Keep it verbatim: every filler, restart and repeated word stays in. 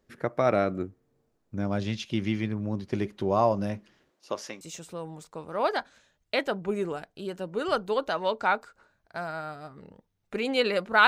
ficar parado. Não, a gente que vive no mundo intelectual, né? Só sem... Еще слово мужского рода. Это было. И это было до того, как э, приняли правила.